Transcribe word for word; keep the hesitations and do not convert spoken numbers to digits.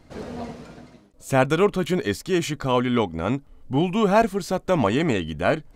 Serdar Ortaç'ın eski eşi Kavli Lognan, bulduğu her fırsatta Miami'ye gider,